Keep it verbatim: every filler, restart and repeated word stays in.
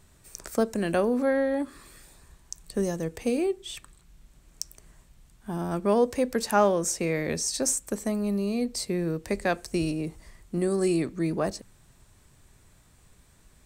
flipping it over to the other page. Uh, roll of paper towels here is just the thing you need to pick up the newly re-wet